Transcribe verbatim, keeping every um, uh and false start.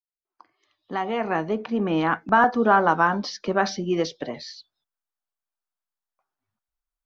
La Guerra de Crimea va aturar l'avanç que va seguir després.